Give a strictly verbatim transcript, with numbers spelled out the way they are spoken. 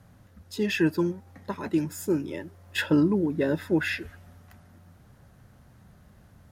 金世宗大定四年，陈鹿盐副使。